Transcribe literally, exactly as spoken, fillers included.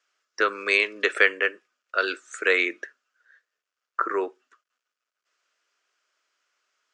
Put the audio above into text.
The main defendant, Alfried Krupp.